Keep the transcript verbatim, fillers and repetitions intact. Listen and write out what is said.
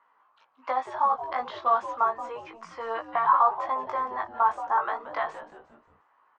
Deshalb entschloss man sich zu erhaltenden Maßnahmen des